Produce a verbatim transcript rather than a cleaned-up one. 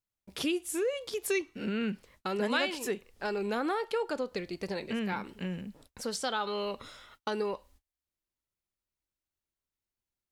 きついきつい、うん、あの前にあのなな教科取ってるって言ったじゃないですか、うんうん、そしたらもうあの